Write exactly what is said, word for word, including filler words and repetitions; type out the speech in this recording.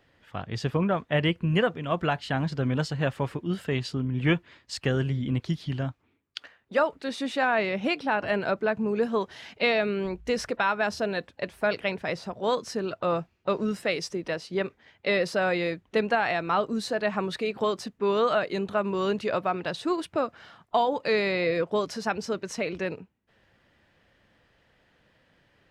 fra S F Ungdom. Er det ikke netop en oplagt chance, der melder sig her for at få udfaset miljøskadelige energikilder? Jo, det synes jeg helt klart er en oplagt mulighed. Øhm, det skal bare være sådan, at, at folk rent faktisk har råd til at, at udfase det i deres hjem. Øh, så øh, dem, der er meget udsatte, har måske ikke råd til både at ændre måden, de opvarmer deres hus på, og øh, råd til samtidig at betale den